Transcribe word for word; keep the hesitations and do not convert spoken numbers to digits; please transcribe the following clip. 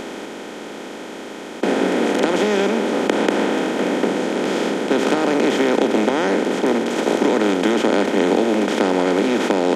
Dames en heren, de vergadering is weer openbaar. Voor de goede orde, de deur zou eigenlijk weer open moeten staan, maar we hebben in ieder geval